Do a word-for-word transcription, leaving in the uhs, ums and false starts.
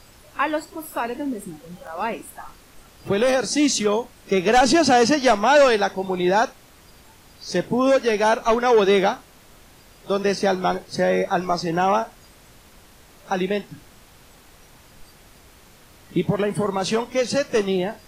a los postales donde se encontraba esta. Fue el ejercicio que gracias a ese llamado de la comunidad se pudo llegar a una bodega donde se, alma, se almacenaba alimento. Y por la información que se tenía,